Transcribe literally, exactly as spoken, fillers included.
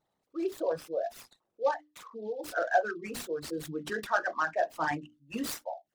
Resource list. What tools or other resources would your target market find useful?